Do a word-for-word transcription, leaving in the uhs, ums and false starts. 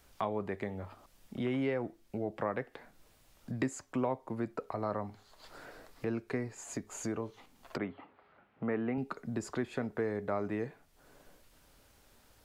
आओ देखेंगे। यही है वो product, disc lock with alarm L के सिक्स ज़ीरो थ्री। मैं लिंक डिस्क्रिप्शन पे डाल दिए।